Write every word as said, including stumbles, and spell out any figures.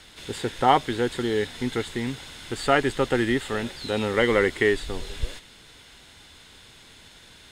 The setup is actually interesting. The site is totally different than a regular case. So